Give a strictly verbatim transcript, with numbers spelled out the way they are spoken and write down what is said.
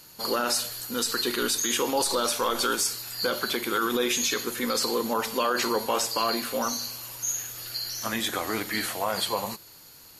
Glass, in this particular species, well, most glass frogs, there's that particular relationship with females, a little more larger, robust body form. And these have got really beautiful eyes as well.